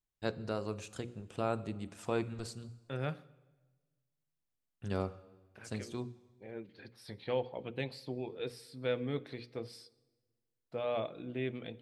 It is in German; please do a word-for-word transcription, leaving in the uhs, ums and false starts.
hätten da so einen strikten Plan, den die befolgen müssen. Aha. Ja, was denkst Okay. du? Ja, das denke ich auch. Aber denkst du, es wäre möglich, dass da Leben